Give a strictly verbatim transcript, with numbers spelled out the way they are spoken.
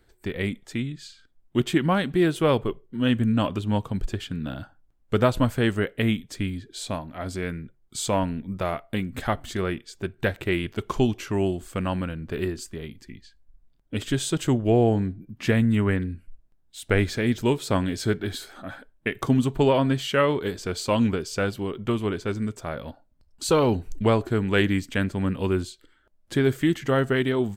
the eighties, which it might be as well, but maybe not. There's more competition there. But that's my favourite eighties song, as in song that encapsulates the decade, the cultural phenomenon that is the eighties. It's just such a warm, genuine space age love song. It's a, it's, it comes up a lot on this show. It's a song that says what does what it says in the title. So, welcome, ladies, gentlemen, others, to the Future Drive Radio